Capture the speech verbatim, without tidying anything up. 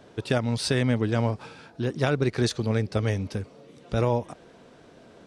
Mettiamo un seme, vogliamo, gli alberi crescono lentamente, però